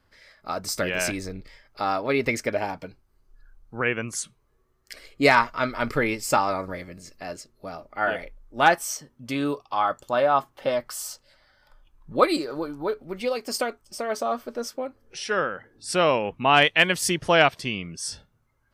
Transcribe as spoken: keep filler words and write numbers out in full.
uh, to start yeah. the season. Uh, what do you think is going to happen? Ravens. Yeah, I'm I'm pretty solid on Ravens as well. All yeah. right, let's do our playoff picks. What do you what, what would you like to start start us off with this one? Sure. So my N F C playoff teams: